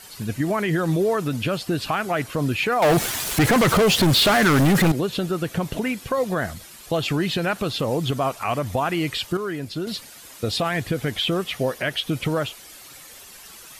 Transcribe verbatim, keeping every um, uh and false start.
If you want to hear more than just this highlight from the show, become a Coast Insider and you can listen to the complete program, plus recent episodes about out-of-body experiences, the scientific search for extraterrestrial